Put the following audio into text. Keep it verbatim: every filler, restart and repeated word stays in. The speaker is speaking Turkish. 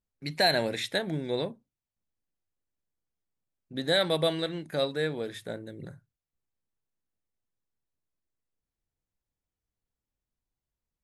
Bir tane var işte bungalov. Bir de babamların kaldığı ev var işte annemle.